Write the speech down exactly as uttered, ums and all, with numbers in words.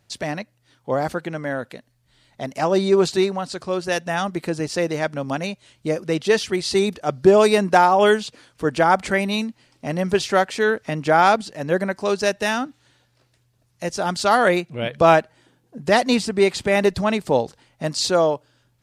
Hispanic or African American. And L A U S D wants to close that down because they say they have no money. Yet they just received a billion dollars for job training and infrastructure and jobs, and they're going to close that down? It's I'm sorry, right. but that needs to be expanded twenty-fold. And so